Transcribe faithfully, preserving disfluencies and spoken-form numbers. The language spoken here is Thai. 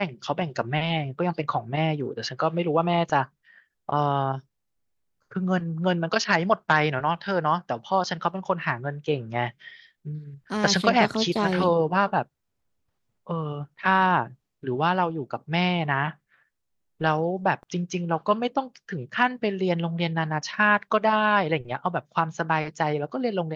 แบ่งเขาแบ่งกับแม่ก็ยังเป็นของแม่อยู่แต่ฉันก็ไม่รู้ว่าแม่จะเออคือเงินเงินมันก็ใช้หมดไปเนาะเนาะเธอเนาะแต่พ่อฉันเขาเป็นคนหาเงินเก่งไงอืมอ่าแต่ฉันฉัก็แอบนก็เข้าใจคิดนะเธอว่าแบบเออถ้าหรือว่าเราอยู่กับแม่นะแล้วแบบจริงๆเราก็ไม่ต้องถึงขั้นไปเรียนโรงเรียนนานาชาติก็ได้อะไรอย่างเงี้ยเอาแบบความสบายใจแล้วก็เรียนโรงเรียน